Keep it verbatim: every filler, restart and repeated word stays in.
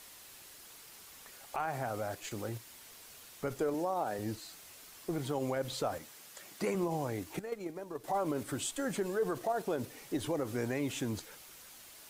I have, actually. But they're lies. Look at his own website. Dane Lloyd, Canadian Member of Parliament for Sturgeon River Parkland, is one of the nation's